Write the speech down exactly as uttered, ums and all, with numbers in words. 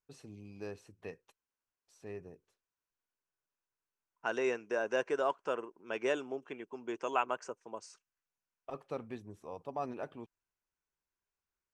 بس الستات، السيدات. حاليا ده ده كده اكتر مجال ممكن يكون بيطلع مكسب في مصر. اكتر بيزنس، اه طبعا الاكل